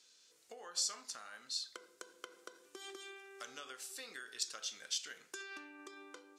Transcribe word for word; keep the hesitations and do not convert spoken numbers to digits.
Or sometimes another finger is touching that string.